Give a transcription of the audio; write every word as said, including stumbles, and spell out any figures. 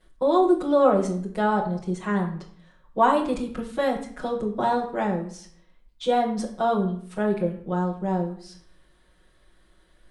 all the glories of the garden at his hand, why did he prefer to cull the wild rose, Jem's own fragrant wild rose?